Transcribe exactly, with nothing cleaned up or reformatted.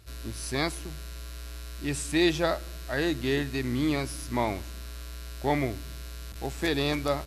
incenso, e seja a erguer de minhas mãos, como oferenda